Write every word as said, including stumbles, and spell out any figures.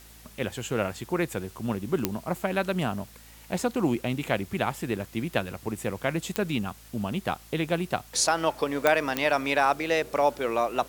e l'assessore alla sicurezza del comune di Belluno, Raffaella Damiano. È stato lui a indicare i pilastri delle attività della Polizia Locale cittadina: umanità e legalità. Sanno coniugare in maniera ammirabile proprio la, la